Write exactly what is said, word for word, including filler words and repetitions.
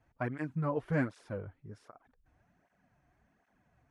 I meant no offense, sir, he sighed.